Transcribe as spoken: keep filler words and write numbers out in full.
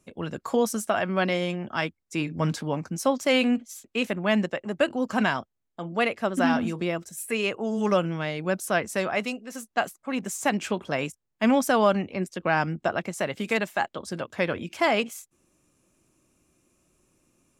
all of the courses that I'm running. I do one-to-one consulting. If and when the book, the book will come out. And when it comes mm-hmm. out, you'll be able to see it all on my website. So I think this is that's probably the central place. I'm also on Instagram, but like I said, if you go to fat doctor dot co dot uk,